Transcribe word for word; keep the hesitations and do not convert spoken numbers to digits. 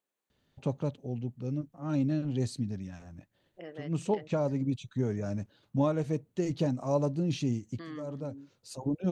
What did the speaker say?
Otokrat olduklarının aynen resmidir yani. Evet, Turnusol evet. kağıdı gibi çıkıyor yani. Muhalefetteyken ağladığın şeyi iktidarda Hmm. savunuyor